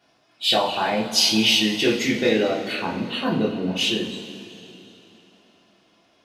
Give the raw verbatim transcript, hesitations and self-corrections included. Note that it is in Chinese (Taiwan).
小孩其实就具备了谈判的模式。